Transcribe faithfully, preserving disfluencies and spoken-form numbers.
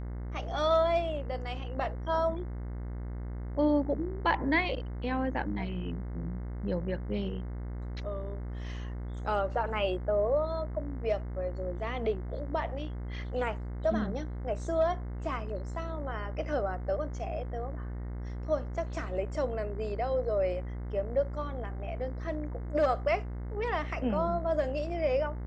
Hạnh ơi, đợt này Hạnh bận không? Ừ, cũng bận đấy. Eo ơi, dạo này nhiều việc ghê. Ừ, ờ, dạo này tớ công việc rồi, rồi gia đình cũng bận ý. Này, tớ bảo Ừ. nhá, ngày xưa ấy, chả hiểu sao mà cái thời mà tớ còn trẻ, tớ bảo thôi chắc chả lấy chồng làm gì đâu, rồi kiếm đứa con làm mẹ đơn thân cũng được đấy. Không biết là Hạnh Ừ. có bao giờ nghĩ như thế không?